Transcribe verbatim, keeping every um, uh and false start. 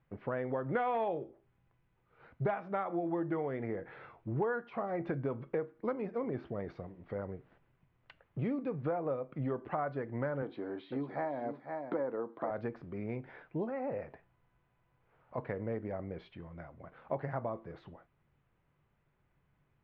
the framework. No, that's not what we're doing here. We're trying to, de- if, let me let me explain something, family. You develop your project managers, you have, you have better projects being led. Okay, maybe I missed you on that one. Okay, how about this one?